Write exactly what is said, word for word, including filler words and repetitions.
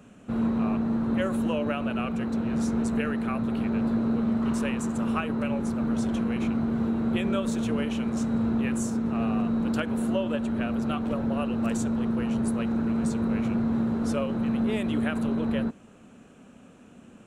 Uh, airflow around that object is, is very complicated. What you would say is it's a high Reynolds number situation. In those situations, it's uh, the type of flow that you have is not well modeled by simple equations like the Bernoulli's equation. So in the end, you have to look at